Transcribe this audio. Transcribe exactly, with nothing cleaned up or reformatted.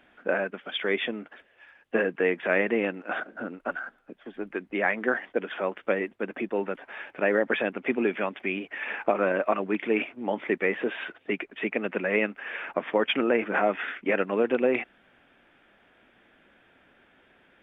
uh, the frustration, the the anxiety, and and, and it was the, the anger that is felt by, by the people that, that I represent, the people who've gone to me on a on a weekly, monthly basis, seek, seeking a delay, and unfortunately we have yet another delay.